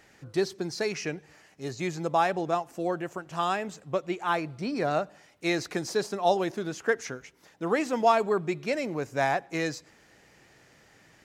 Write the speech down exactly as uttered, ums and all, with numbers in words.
Dispensation is used in the Bible about four different times, but the idea is consistent all the way through the Scriptures. The reason why we're beginning with that is